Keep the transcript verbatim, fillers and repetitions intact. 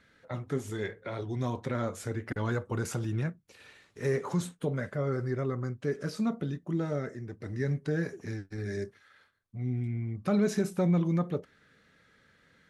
antes de alguna otra serie que vaya por esa línea. Eh, justo me acaba de venir a la mente, es una película independiente, eh, mm, tal vez si está en alguna plataforma